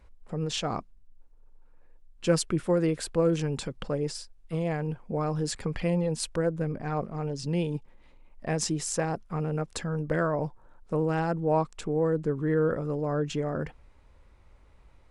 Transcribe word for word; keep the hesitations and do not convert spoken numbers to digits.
from the shop. Just before the explosion took place, and while his companion spread them out on his knee, as he sat on an upturned barrel, the lad walked toward the rear of the large yard.